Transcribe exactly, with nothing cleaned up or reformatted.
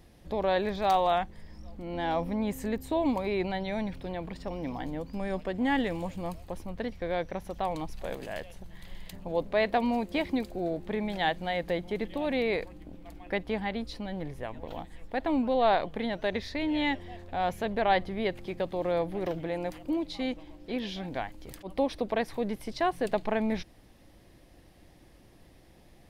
Которая лежала вниз лицом, и на нее никто не обращал внимания. Вот мы ее подняли, можно посмотреть, какая красота у нас появляется. Вот, поэтому технику применять на этой территории категорично нельзя было. Поэтому было принято решение э, собирать ветки, которые вырублены в кучи, и сжигать их. Вот то, что происходит сейчас, это промежуток.